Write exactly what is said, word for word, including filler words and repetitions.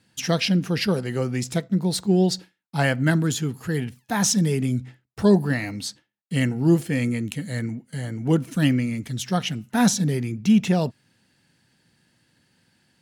Construction, for sure. They go to these technical schools. I have members who have created fascinating programs in roofing and and and wood framing and construction. Fascinating, detailed.